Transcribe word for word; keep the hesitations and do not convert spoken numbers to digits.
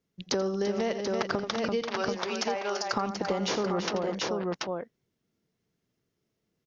Delivered completed was retitled Confidential Report.